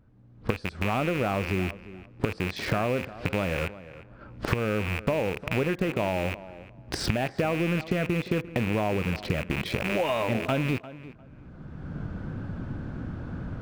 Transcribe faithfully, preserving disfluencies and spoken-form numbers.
versus Ronda Rousey versus Charlotte Flair for both winner-take-all SmackDown Women's Championship and Raw Women's Championship. Whoa. And unde-